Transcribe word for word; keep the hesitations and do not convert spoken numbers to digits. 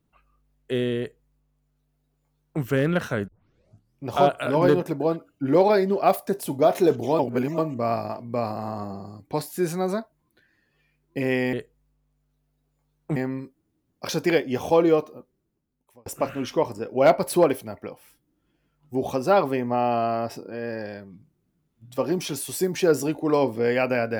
ואין לך את זה. נכון, לא ראינו את לברון, לא ראינו אף תצוגת לברון בלימון בפוסט סיזן הזה. עכשיו תראה, יכול להיות, כבר הספקנו לשכוח את זה, הוא היה פצוע לפני הפלייאוף, והוא חזר ועם הדברים של סוסים שיזריקו לו וידה ידה